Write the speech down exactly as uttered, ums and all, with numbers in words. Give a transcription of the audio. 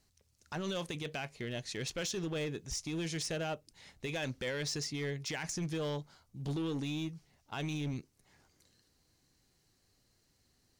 I don't know if they get back here next year, especially the way that the Steelers are set up. They got embarrassed this year. Jacksonville blew a lead. I mean,